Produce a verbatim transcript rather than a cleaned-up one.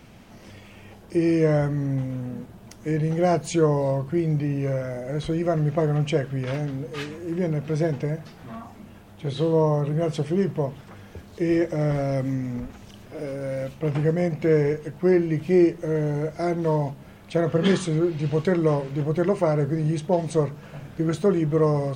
E, um, e ringrazio quindi, uh, adesso Ivan mi pare che non c'è qui, eh? Ivan è presente? No. C'è solo, ringrazio Filippo e um, uh, praticamente quelli che uh, hanno, ci hanno permesso di poterlo, di poterlo fare, quindi gli sponsor di questo libro.